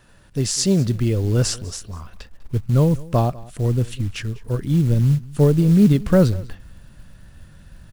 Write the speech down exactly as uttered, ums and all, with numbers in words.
They seemed to be a listless lot, with no thought for the future or even for the immediate present.